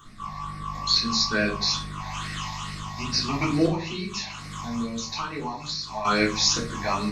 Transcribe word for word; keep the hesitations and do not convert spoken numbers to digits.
since that needs a little bit more heat, and those tiny ones, I've set the gun